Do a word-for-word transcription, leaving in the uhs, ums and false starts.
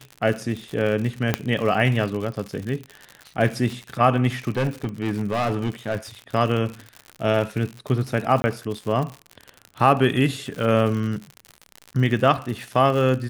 als ich äh, nicht mehr, nee, oder ein Jahr sogar tatsächlich, als ich gerade nicht Student gewesen war, also wirklich als ich gerade äh, für eine kurze Zeit arbeitslos war, habe ich ähm, mir gedacht, ich fahre diese